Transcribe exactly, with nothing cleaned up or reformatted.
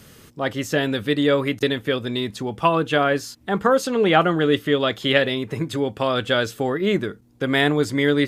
Like he said in the video, he didn't feel the need to apologize, and personally I don't really feel like he had anything to apologize for either. The man was merely